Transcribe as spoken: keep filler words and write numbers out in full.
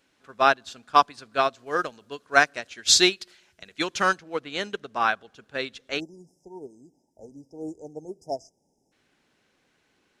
provided some copies of God's Word on the book rack at your seat. And if you'll turn toward the end of the Bible to page eighty-three, eighty-three in the New Testament.